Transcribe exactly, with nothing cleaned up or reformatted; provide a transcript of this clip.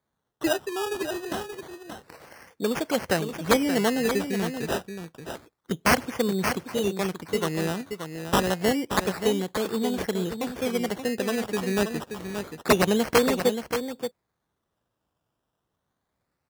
Νομίζω ότι αυτό δεν είναι μόνο για τις. Υπάρχει σε μονιστική λοιπόν αυτή τη γωνία, αλλά δεν απευθύνεται, είναι ένας ελληνικός και δεν απευθύνεται μόνο στις γυναίκες. Και για μένα αυτό είναι και